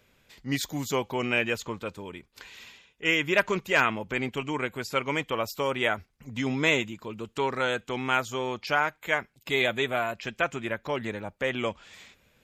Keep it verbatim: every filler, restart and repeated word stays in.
Mi scuso con gli ascoltatori. E vi raccontiamo, per introdurre questo argomento, la storia di un medico, il dottor Tommaso Ciacca, che aveva accettato di raccogliere l'appello